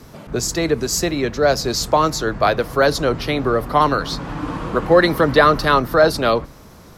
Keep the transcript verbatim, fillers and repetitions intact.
The State of the City address is sponsored by the Fresno Chamber of Commerce. Reporting from downtown Fresno,